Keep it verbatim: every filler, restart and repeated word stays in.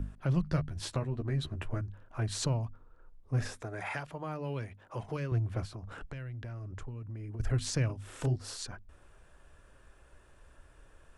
I looked up in startled amazement when I saw, less than a half a mile away, a whaling vessel bearing down toward me with her sail full set.